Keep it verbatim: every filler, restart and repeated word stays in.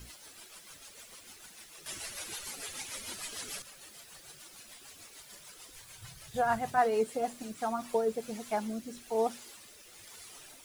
Já reparei se é assim, que é uma coisa que requer muito esforço.